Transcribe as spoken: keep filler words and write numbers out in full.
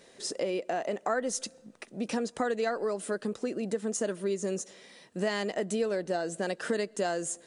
A, uh, an artist becomes part of the art world for a completely different set of reasons than a dealer does, than a critic does.